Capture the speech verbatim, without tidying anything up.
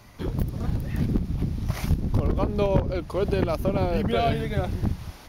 Colgando el cohete en la zona de...